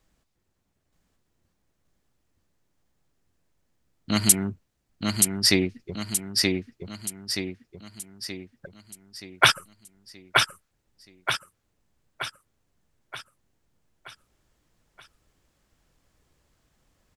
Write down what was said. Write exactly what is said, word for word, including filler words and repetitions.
Ujú, ujú, Sí, ujú, sí, ujú, sí, ujú, sí, ujú, sí, ujú, sí, sí.